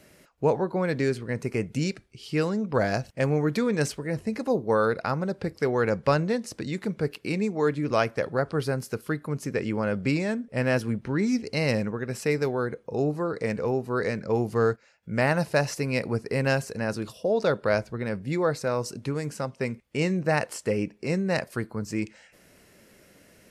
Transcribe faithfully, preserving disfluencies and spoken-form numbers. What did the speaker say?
What we're going to do is we're going to take a deep healing breath. And when we're doing this, we're going to think of a word. I'm going to pick the word abundance, but you can pick any word you like that represents the frequency that you want to be in. And as we breathe in, we're going to say the word over and over and over, manifesting it within us. And as we hold our breath, we're going to view ourselves doing something in that state, in that frequency.